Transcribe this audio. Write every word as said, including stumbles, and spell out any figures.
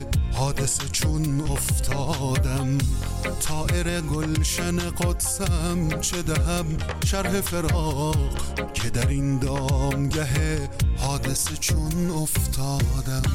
حادثه چون افتادم، طائر گلشن قدسم چه دهم شرح فراق که در این دامگه حادثه چون افتادم.